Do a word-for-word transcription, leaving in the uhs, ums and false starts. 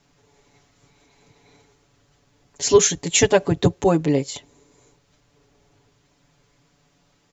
слушай ты че такой тупой блядь